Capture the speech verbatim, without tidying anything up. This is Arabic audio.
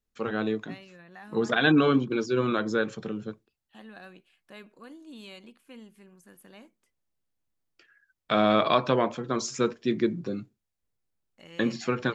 اتفرج عليه وكان. ايوه، لا هو وزعلان ان هو مش بينزلوا منه اجزاء الفتره اللي فاتت. حلو قوي. طيب قولي، ليك في ال- في المسلسلات؟ اه, آه طبعا اتفرجت على مسلسلات كتير جدا. انت آه، اتفرجت على